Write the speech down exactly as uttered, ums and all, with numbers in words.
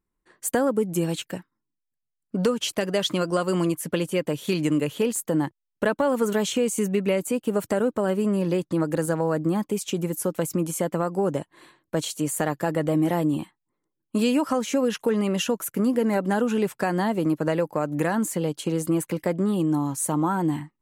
Стала быть, девочка. Дочь тогдашнего главы муниципалитета Хильдинга Хельстена пропала, возвращаясь из библиотеки во второй половине летнего грозового дня тысяча девятьсот восьмидесятого года, почти сорока годами ранее. Ее холщовый школьный мешок с книгами обнаружили в канаве неподалеку от Гранселя через несколько дней, но сама она